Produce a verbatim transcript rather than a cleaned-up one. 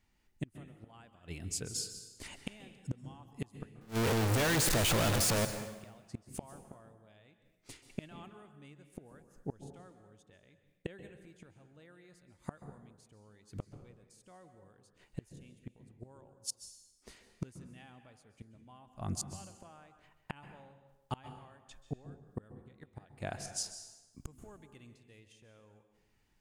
in front of live audiences. And The Moth is bringing a very special episode, Galaxy Far, Far Away. In honor of May the fourth, or Star Wars Day, they're going to feature hilarious and heartwarming stories about the way that Star Wars has changed people's worlds. Listen now by searching The Moth on Spotify, Apple, iHeart, or wherever you get your podcasts. Before beginning today's show,